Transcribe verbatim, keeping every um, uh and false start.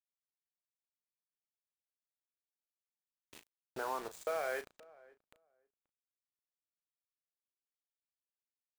Now on the side,